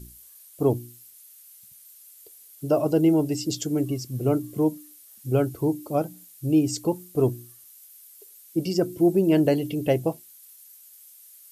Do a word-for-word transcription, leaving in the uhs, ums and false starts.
probe. The other name of this instrument is blunt probe, blunt hook, or knee scope probe. It is a probing and dilating type of